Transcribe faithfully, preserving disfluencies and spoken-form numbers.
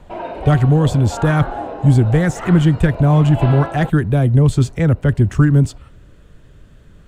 Doctor Morris and his staff use advanced imaging technology for more accurate diagnosis and effective treatments.